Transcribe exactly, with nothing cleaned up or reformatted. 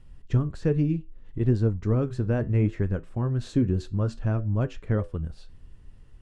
"Junk," said he, "it is of drugs of that nature that pharmaceutists must have much carefulness.